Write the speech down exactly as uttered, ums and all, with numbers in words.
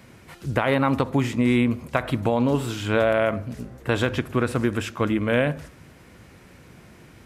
Daje nam to później taki bonus, że te rzeczy, które sobie wyszkolimy,